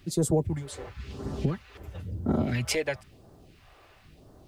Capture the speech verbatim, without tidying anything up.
Yes, what would you say? What? Uh, I'd say that